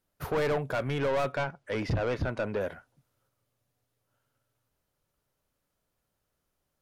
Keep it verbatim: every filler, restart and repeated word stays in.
Fueron Camilo Vaca e Isabel Santander.